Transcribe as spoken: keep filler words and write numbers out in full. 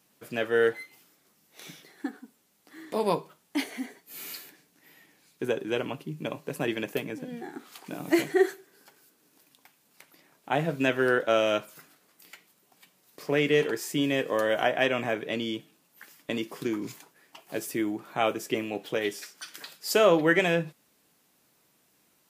I've never... Bobo! Is that is that a monkey? No, that's not even a thing, is it? No. No, okay. I have never uh, played it or seen it, or I, I don't have any any clue as to how this game will play. So we're gonna